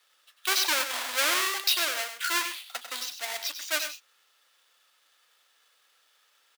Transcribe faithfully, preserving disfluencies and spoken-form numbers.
This may be the only material proof of these birds' existence.